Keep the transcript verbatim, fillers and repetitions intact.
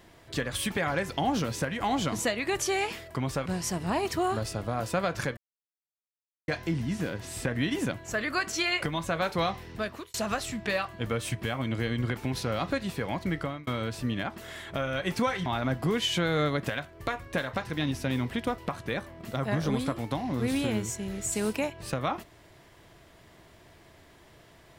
qui a l'air super à l'aise. Ange, salut Ange. Salut Gauthier. Comment ça va? Bah ça va et toi? Bah ça va, ça va très bien. Il y a Élise, salut Élise. Salut Gauthier. Comment ça va toi? Bah écoute, ça va super. Et bah super, une, ré- une réponse un peu différente mais quand même euh, similaire. Euh, et toi, à ma gauche, euh, ouais, t'as l'air pas, t'as l'air pas très bien installé non plus toi, par terre. À gauche, euh, oui. On sera content. Euh, oui, oui, c'est, c'est, c'est ok. Ça va?